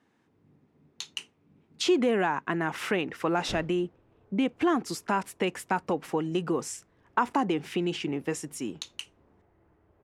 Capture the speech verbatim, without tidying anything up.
Chidera and her friend Folashade dey plan to start tech startup for Lagos after dem finish university.